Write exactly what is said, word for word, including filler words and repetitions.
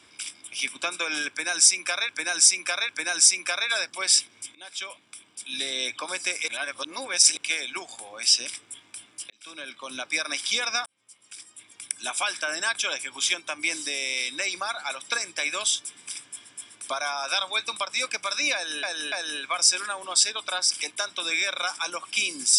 ejecutando el penal sin carrera, penal sin carrera, penal sin carrera. Después Nacho le comete el área con nubes. Qué lujo ese. El túnel con la pierna izquierda. La falta de Nacho, la ejecución también de Neymar a los treinta y dos para dar vuelta a un partido que perdía el, el, el Barcelona uno a cero tras el tanto de Guerra a los quince.